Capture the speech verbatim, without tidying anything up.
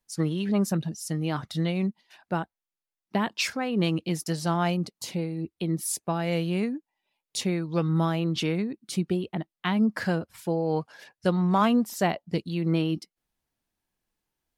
it's in the evening, sometimes it's in the afternoon, but that training is designed to inspire you, to remind you, to be an anchor for the mindset that you need